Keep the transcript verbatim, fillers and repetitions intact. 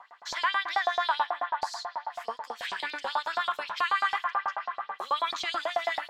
Focal flight, all the love we had. Won't you let